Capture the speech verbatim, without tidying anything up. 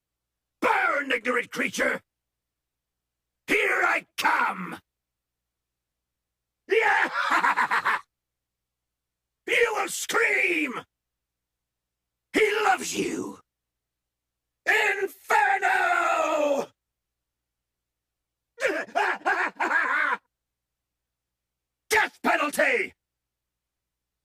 Burn, ignorant creature! Here I come! Yeah! You will scream! He loves you! Inferno! Death penalty!